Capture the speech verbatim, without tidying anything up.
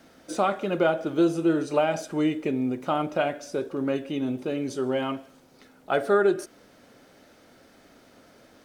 Talking about the visitors last week and the contacts that we're making and things around, I've heard it's